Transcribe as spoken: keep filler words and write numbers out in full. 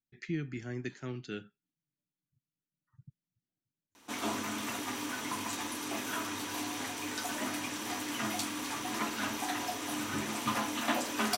I appear behind the counter.